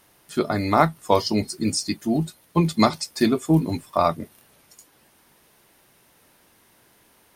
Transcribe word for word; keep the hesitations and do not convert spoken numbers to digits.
für ein Marktforschungsinstitut und macht Telefonumfragen.